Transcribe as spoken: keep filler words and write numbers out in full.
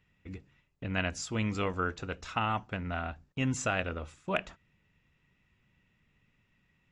and then it swings over to the top and the inside of the foot.